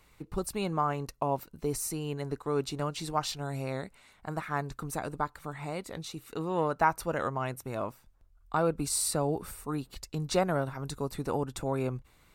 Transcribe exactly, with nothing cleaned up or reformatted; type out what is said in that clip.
It puts me in mind of this scene in The Grudge, you know, when she's washing her hair and the hand comes out of the back of her head and she, oh, that's what it reminds me of. I would be so freaked in general having to go through the auditorium